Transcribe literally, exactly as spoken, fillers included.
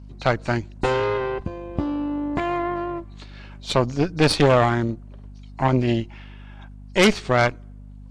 type thing. So th this here I'm on the eighth fret,